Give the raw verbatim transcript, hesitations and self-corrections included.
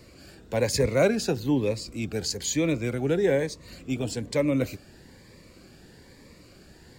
para cerrar esas dudas y percepciones de irregularidades y concentrarnos en la gestión.